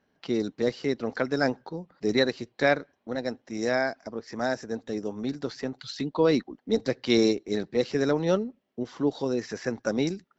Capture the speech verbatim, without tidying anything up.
que el peaje troncal del Anco debería registrar una cantidad aproximada de setenta y dos mil doscientos cinco vehículos, mientras que en el peaje de la Unión un flujo de sesenta mil